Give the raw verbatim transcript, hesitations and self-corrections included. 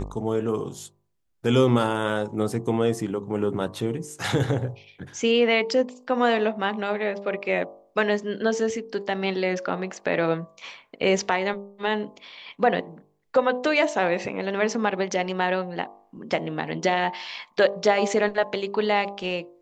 como de los, de los más, no sé cómo decirlo, como los más chéveres. Sí, de hecho es como de los más nobles porque, bueno, es- no sé si tú también lees cómics, pero eh, Spider-Man, bueno, como tú ya sabes, en el universo Marvel ya animaron la, ya animaron, ya, to- ya hicieron la película que